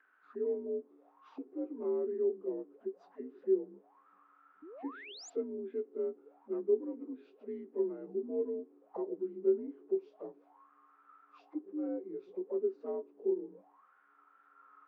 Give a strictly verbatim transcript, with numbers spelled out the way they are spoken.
filmu Super Mario Galaktický film. Těšit se můžete na dobrodružství plné humoru a oblíbených postav. Vstupné je sto padesát korun.